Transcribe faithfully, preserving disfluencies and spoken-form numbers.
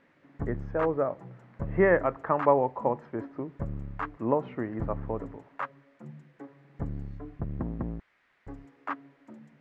it sells out. Here at Camberwell Court Phase two, luxury is affordable.